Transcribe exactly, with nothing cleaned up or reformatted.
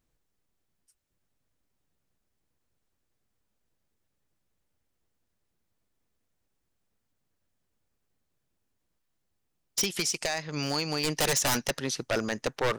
Sí, física es muy, muy interesante, principalmente por